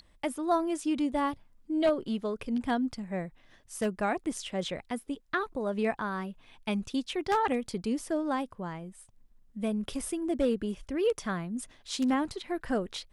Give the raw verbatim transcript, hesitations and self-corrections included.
As long as you do that, no evil can come to her. So guard this treasure as the apple of your eye, and teach your daughter to do so likewise." Then, kissing the baby three times, she mounted her coach